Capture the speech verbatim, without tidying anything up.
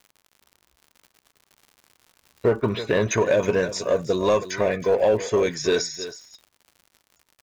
Circumstantial evidence of the love triangle also exists.